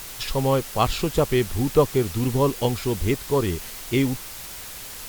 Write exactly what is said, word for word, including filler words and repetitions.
সময় পার্শ্বচাপে ভূত্বকের দুর্বল অংশ ভেদ করে এ